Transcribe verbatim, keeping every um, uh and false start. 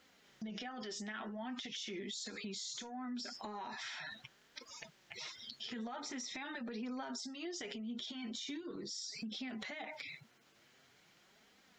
Miguel does not want to choose, so he storms off. He loves his family, but he loves music, and he can't choose. He can't pick.